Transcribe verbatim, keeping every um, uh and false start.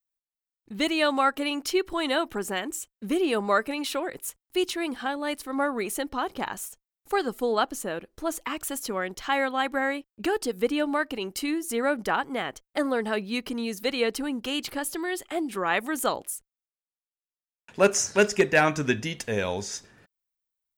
Video Marketing two point oh presents Video Marketing Shorts, featuring highlights from our recent podcasts. For the full episode, plus access to our entire library, go to video marketing two point oh dot net and learn how you can use video to engage customers and drive results. Let's let's get down to the details.